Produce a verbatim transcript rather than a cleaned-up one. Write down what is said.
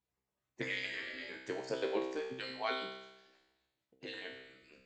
¿Te, te gusta el deporte? Yo igual. eh,